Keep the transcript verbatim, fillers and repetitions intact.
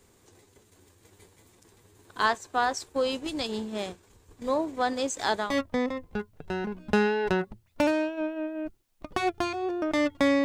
आसपास कोई भी नहीं है। No one is around.